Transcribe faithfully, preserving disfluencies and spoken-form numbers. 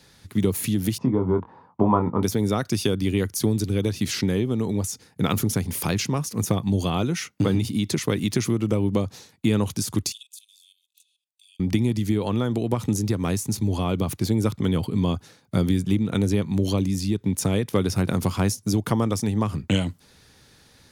wieder viel wichtiger wird, wo man, und deswegen sagte ich ja, die Reaktionen sind relativ schnell, wenn du irgendwas in Anführungszeichen falsch machst, und zwar moralisch, weil nicht ethisch, weil ethisch würde darüber eher noch diskutieren. Dinge, die wir online beobachten, sind ja meistens moralbehaftet. Deswegen sagt man ja auch immer, äh, wir leben in einer sehr moralisierten Zeit, weil das halt einfach heißt, so kann man das nicht machen. Ja.